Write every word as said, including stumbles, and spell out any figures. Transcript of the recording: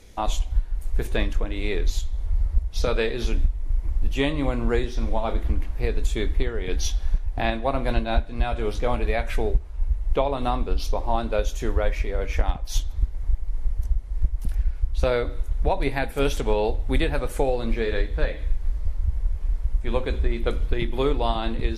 last fifteen, twenty years. So there is a genuine reason why we can compare the two periods. And what I'm going to now do is go into the actual dollar numbers behind those two ratio charts. So what we had, first of all, we did have a fall in G D P. If you look at the, the, the blue line is